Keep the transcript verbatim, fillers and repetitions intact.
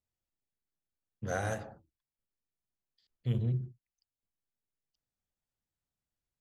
Ah, uhum.